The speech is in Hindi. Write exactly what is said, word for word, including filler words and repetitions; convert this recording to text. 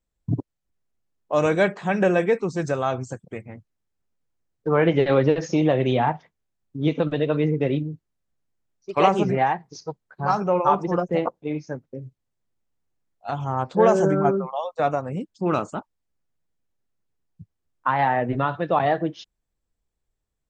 और अगर ठंड लगे तो उसे जला भी सकते हैं। तो बड़ी जबरदस्त चीज लग रही है यार। ये तो मैंने कभी से करी नहीं। ये क्या थोड़ा सा चीज है दि- यार जिसको खा दिमाग खा दौड़ाओ भी थोड़ा सकते सा। हैं पी भी सकते हैं। हाँ, थोड़ा सा दिमाग अम्म, दौड़ाओ, ज्यादा नहीं, थोड़ा सा। आया आया दिमाग में तो आया कुछ।